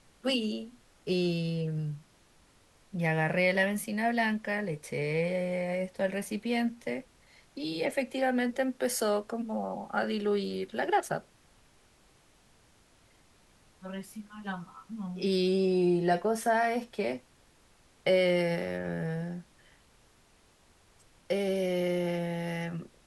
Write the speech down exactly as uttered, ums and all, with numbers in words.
Fui y, y agarré la benzina blanca, le eché esto al recipiente y efectivamente empezó como a diluir la grasa. Por encima de la mano. Y la cosa es que eh, eh,